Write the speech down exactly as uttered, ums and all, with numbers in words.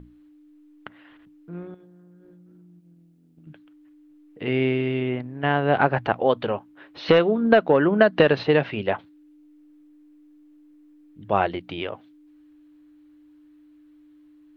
Mm, eh, nada, acá está, otro. Segunda columna, tercera fila. Vale, tío.